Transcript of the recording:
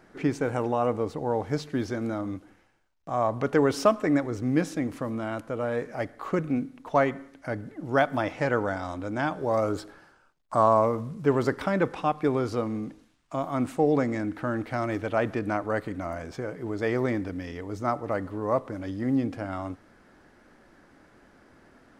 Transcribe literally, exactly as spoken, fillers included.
piece that had a lot of those oral histories in them. Uh, but there was something that was missing from that that I, I couldn't quite uh, wrap my head around, and that was uh, there was a kind of populism uh, unfolding in Kern County that I did not recognize. It was alien to me. It was not what I grew up in, a union town.